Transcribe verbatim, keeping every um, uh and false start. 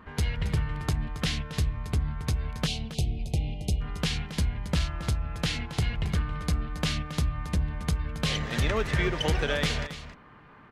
And you know what's beautiful today?